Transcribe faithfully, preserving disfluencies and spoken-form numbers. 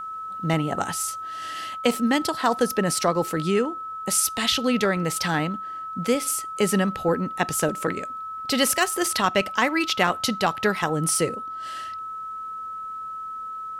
many of us. If mental health has been a struggle for you, especially during this time, this is an important episode for you. To discuss this topic, I reached out to Doctor Helen Sue.